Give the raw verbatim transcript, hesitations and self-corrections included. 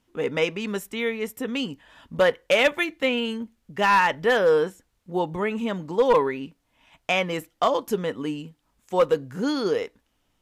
It may be mysterious to me, but everything God does will bring him glory and is ultimately for the good